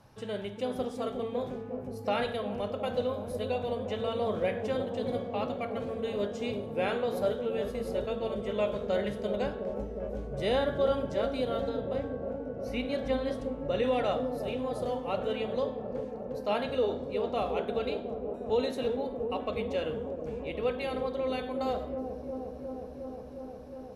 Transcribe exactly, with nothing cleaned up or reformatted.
నిత్యావసర సరుకులను స్థానిక మత పెద్దలు శ్రీకాకుళం జిల్లాలో రెడ్చర్లకు చెందిన పాతపట్నం నుండి వచ్చి వ్యాన్లో సరుకులు వేసి శ్రీకాకుళం జిల్లాకు తరలిస్తుండగా జేఆర్పురం జాతీయ రహదారిపై సీనియర్ జర్నలిస్ట్ బలివాడ శ్రీనివాసరావు ఆధ్వర్యంలో స్థానికులు యువత అడ్డుకొని పోలీసులకు అప్పగించారు. ఎటువంటి అనుమతులు లేకుండా